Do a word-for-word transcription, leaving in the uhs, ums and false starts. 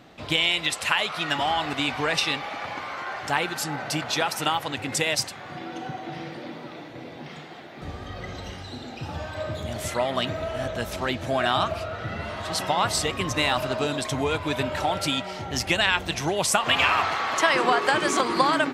Again, just taking them on with the aggression. Davidson did just enough on the contest. Now Froling at the three-point arc. Just five seconds now for the Boomers to work with, and Conti is going to have to draw something up. Tell you what, that is a lot of